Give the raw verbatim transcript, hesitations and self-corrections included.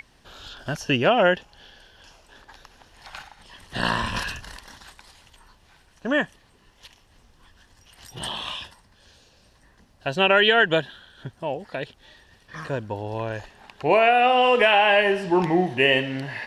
That's the yard. Ah. Come here. That's not our yard, bud. Oh, okay. Good boy. Well, guys, we're moved in.